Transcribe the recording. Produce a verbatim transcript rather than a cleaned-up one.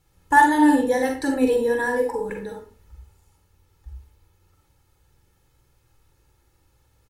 Parlano il dialetto meridionale curdo.